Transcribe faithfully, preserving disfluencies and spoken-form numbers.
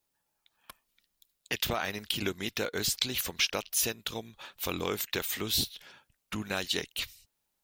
Etwa einen Kilometer östlich vom Stadtzentrum verläuft der Fluss Dunajec.